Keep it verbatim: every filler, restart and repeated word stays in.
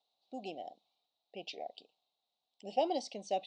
Boogeyman, patriarchy. The feminist conception